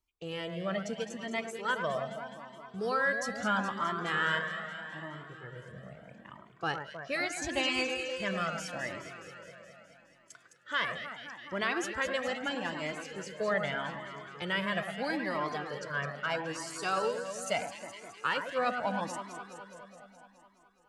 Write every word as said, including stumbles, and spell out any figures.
and you want to take it to the next level. More to come on that. I don't want to give everything away right now, but here is today's Kim Mom story. Hi, when I was pregnant with my youngest, who's four now, and I had a four-year-old at the time, I was so sick. I threw up almost